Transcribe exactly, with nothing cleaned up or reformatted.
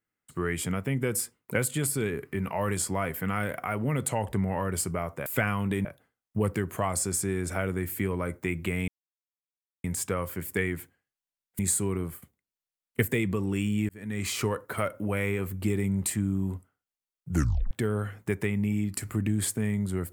inspiration. I think that's that's just a, an artist's life. And I, I want to talk to more artists about that. Founding, what their process is, how do they feel like they gain stuff, if they've any sort of, if they believe in a shortcut way of getting to the director that they need to produce things, or if